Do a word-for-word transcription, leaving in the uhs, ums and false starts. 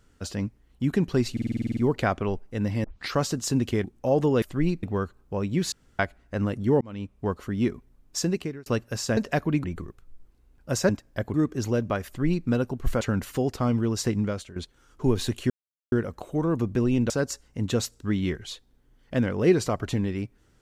investing, you can place your capital in the hands of trusted syndicate, all the like three work while you sit back and let your money work for you. Syndicators like Ascent Equity Group. Ascent Equity Group is led by three medical professionals turned full-time real estate investors who have secured a quarter of a billion assets in just three years. And their latest opportunity,